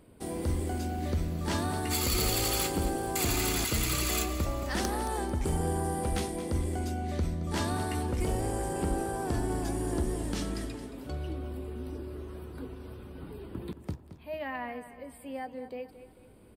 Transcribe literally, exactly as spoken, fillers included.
Hey guys, it's the other day.